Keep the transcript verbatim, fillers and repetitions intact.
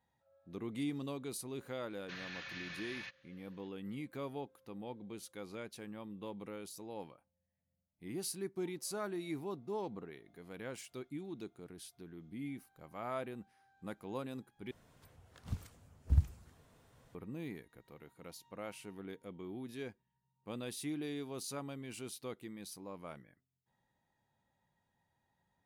Другие много слыхали о нем от людей, и не было никого, кто мог бы сказать о нем доброе слово. И если порицали его добрые, говоря, что Иуда корыстолюбив, коварен, наклонен к пред... Дурные, которых расспрашивали об Иуде, поносили его самыми жестокими словами.